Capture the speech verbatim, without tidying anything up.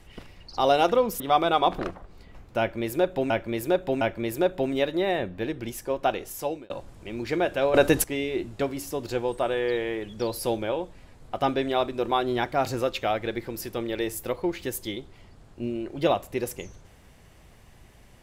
Ale na druhou díváme na mapu. Tak my jsme pom tak my jsme pom tak my jsme poměrně byli blízko tady, Sawmill. My můžeme teoreticky dovízt to dřevo tady do Sawmill a tam by měla být normálně nějaká řezačka, kde bychom si to měli s trochou štěstí mm, udělat ty desky.